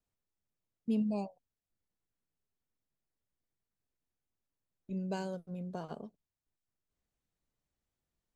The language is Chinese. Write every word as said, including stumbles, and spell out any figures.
明白了，明白了，明白了。